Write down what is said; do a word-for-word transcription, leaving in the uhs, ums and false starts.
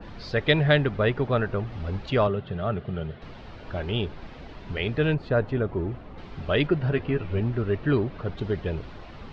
Second hand bike కొనటం మంచి ఆలోచన అనుకున్నాను. కానీ మెయింటెనెన్స్ ఛార్జీలకు బైక్ ధరకి రెండు రెట్లు ఖర్చు పెట్టాను.